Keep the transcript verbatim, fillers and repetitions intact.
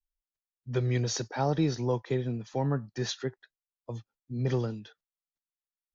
The municipality is located in the former district of Middelland.